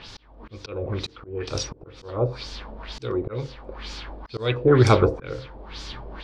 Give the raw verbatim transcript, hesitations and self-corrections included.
So I don't need to create that for us. There we go. So right here we have a stair.